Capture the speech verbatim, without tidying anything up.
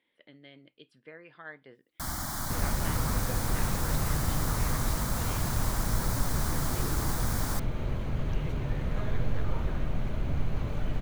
and then it's very hard to